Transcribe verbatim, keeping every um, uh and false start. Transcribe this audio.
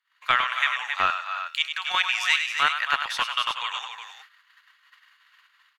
কাৰণহে মোৰ ভাল, কিন্তু মই নিজে ইমান এটা পচন্দ নকৰোঁ।